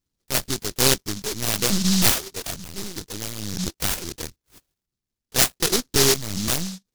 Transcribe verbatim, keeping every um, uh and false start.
tapi tutup pintunya ada gitu kan, pintunya yang dibuka gitu. Waktu itu memang